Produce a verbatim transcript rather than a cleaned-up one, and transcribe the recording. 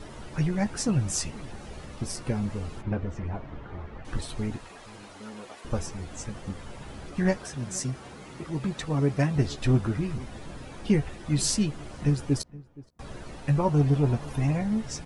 Why, Your Excellency, the scoundrel Nebothy Hatmakar persuaded me to murmur a fussy sentiment. Your Excellency, it will be to our advantage to agree. Here, you see, there's this, there's this, and all the little affairs.